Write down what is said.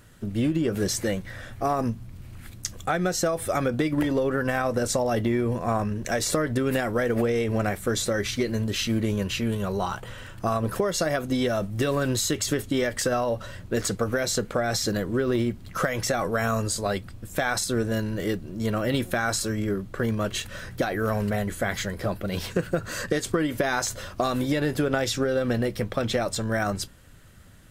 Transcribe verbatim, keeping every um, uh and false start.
beauty of this thing. Um, I myself, I'm a big reloader now. That's all I do. Um, I started doing that right away when I first started getting into shooting and shooting a lot. Um, of course, I have the uh, Dillon six fifty X L. It's a progressive press, and it really cranks out rounds like faster than it. You know, any faster, you're pretty much got your own manufacturing company. It's pretty fast. Um, you get into a nice rhythm, and it can punch out some rounds.